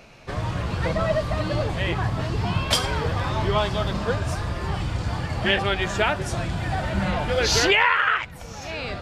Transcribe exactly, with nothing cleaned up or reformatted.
Hey, you want to go to Prince? You guys want to do shots? Shots!